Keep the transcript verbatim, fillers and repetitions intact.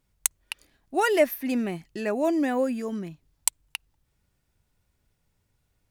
Wole fli me le wo nɔewo yome.